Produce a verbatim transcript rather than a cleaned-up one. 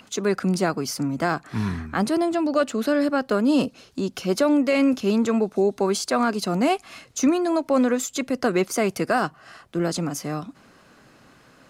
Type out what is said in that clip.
을 금지하고 있습니다. 음. 안전행정부가 조사를 해봤더니 이 개정된 개인정보보호법을 시정하기 전에 주민등록번호를 수집했던 웹사이트가 놀라지 마세요.